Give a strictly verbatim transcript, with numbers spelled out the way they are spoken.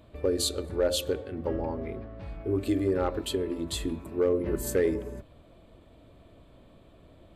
place of respite and belonging. It will give you an opportunity to grow your faith